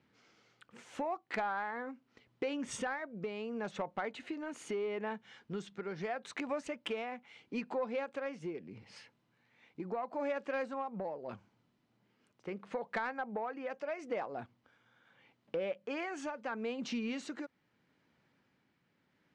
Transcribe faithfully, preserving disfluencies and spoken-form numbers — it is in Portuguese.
focar, pensar bem na sua parte financeira, nos projetos que você quer e correr atrás deles. Igual correr atrás de uma bola. Tem que focar na bola e ir atrás dela. É exatamente isso que eu...